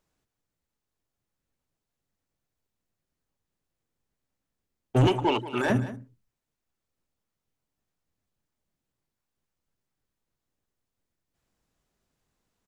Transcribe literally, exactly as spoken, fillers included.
Onun konusu ne?